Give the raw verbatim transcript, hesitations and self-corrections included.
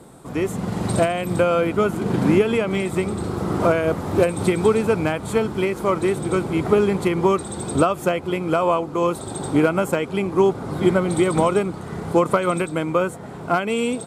this, and uh, it was really amazing. Uh, and Chembur is a natural place for this because people in Chembur love cycling, love outdoors. We run a cycling group. You know, I mean, we have more than four, five hundred members. And